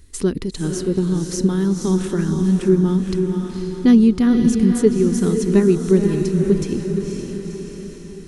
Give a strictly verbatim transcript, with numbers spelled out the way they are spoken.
looked at us with a half-smile, half-frown, and remarked, "Now you doubtless consider yourselves very brilliant and witty.